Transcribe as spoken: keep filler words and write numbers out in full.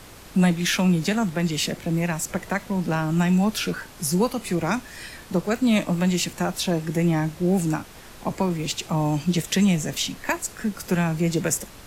W najbliższą niedzielę odbędzie się premiera spektaklu dla najmłodszych Złotopióra. Dokładnie odbędzie się w Teatrze Gdynia Główna. Opowieść o dziewczynie ze wsi Kack, która wiedzie bez